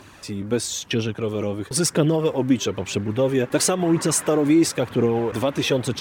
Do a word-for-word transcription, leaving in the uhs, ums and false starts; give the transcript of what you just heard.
bez ścieżek rowerowych, zyska nowe oblicze po przebudowie. Tak samo ulica Starowiejska, którą w dwa tysiące